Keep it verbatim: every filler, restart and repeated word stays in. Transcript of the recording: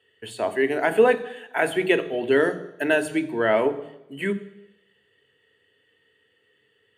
yourself. You're gonna I feel like as we get older and as we grow, you